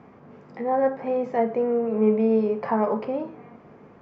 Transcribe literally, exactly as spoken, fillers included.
Another place I think maybe karaoke